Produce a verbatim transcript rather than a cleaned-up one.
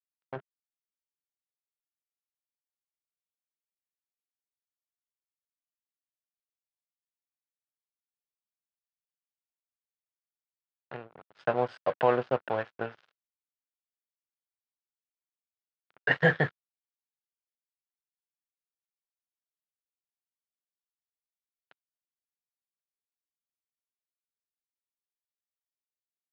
Mm, somos o polos opuestos.